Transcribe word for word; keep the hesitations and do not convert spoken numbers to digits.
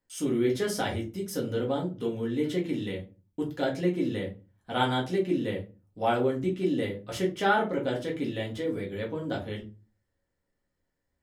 सुरवेच्या साहित्यीक संदर्भांत दोंगुल्लेचे किल्ले, उदकांतले किल्ले, रानांतले किल्ले, वाळवंटी किल्ले अशे चार प्रकारच्या किल्ल्यांचें वेगळेपण दाखय